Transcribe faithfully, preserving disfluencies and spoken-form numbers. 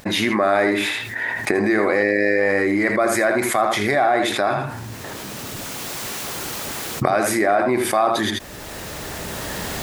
demais, entendeu? É, e é baseado em fatos reais, tá? Baseado em fatos